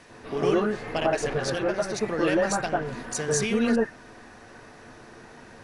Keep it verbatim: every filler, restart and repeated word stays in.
curul para que se resuelvan estos problemas tan sensibles